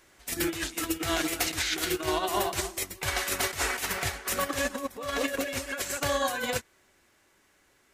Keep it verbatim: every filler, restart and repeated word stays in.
Ледяная тишина, но губами прикасаясь.